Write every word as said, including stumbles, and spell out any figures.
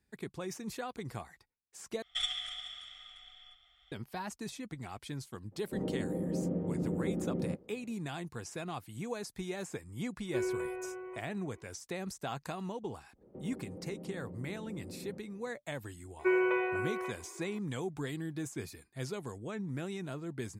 Marketplace and shopping cart. Sketch and fastest shipping options from different carriers with rates up to eighty-nine percent off U S P S and U P S rates. And with the Stamps dot com mobile app, you can take care of mailing and shipping wherever you are. Make the same no-brainer decision as over one million other businesses.